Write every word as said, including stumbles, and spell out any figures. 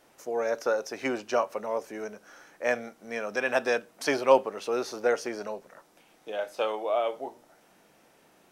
For it's a it's a huge jump for Northview, and and you know they didn't have their season opener, so this is their season opener. Yeah, so uh, we're,